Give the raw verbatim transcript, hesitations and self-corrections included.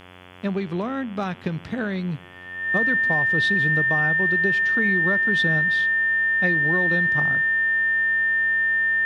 And we've learned by comparing other prophecies in the Bible that this tree represents a world empire.